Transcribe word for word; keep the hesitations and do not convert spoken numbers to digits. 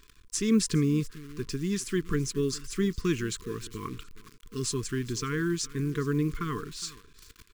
It seems to me that to these three principles, three pleasures correspond, also three desires and governing powers.